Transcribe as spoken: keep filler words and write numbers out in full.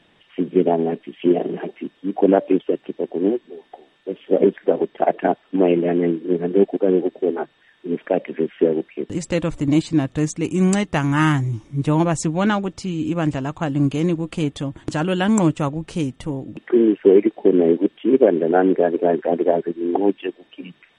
sivela ngathi siya ngathi yikho lapho esiyakhipha khona ubuqu esiza kuthatha mayelana nalokhu kanye kukhona ngesikhathi sesiya kuphela. I-State of the Nation Address le inceda ngani njengoba sibona ukuthi ibandla lakho alingeni kukhetho njalo lanqotshwa kukhetho? Iqiniso elikhona ukuthi ibandla lami kazi kazi kazi linqotshwe kukhetho.